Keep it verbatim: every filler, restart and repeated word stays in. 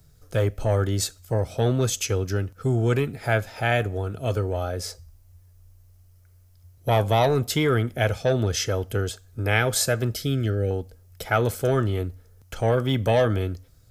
Day parties for homeless children who wouldn't have had one otherwise. While volunteering at homeless shelters, now seventeen-year-old Californian Tarvi Barman